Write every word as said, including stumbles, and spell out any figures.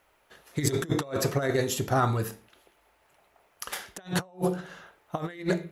he's a good guy to play against Japan with. Dan Cole, I mean,